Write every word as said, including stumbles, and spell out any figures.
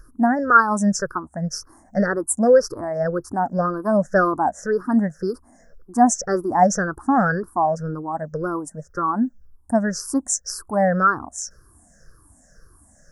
nine miles in circumference, and at its lowest area, which not long ago fell about three hundred feet, just as the ice on a pond falls when the water below is withdrawn, covers six square miles.